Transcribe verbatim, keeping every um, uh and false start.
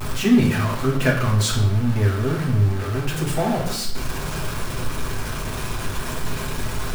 Ginny, however, kept on swimming nearer and nearer to the falls.